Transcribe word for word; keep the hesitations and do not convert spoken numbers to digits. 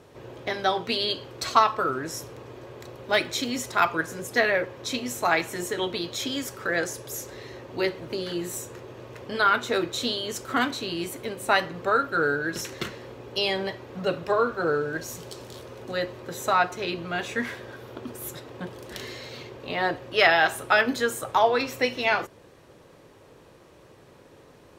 and they'll be toppers, like cheese toppers. Instead of cheese slices, it'll be cheese crisps with these nacho cheese crunchies inside the burgers, in the burgers with the sauteed mushrooms. And yes, I'm just always thinking out.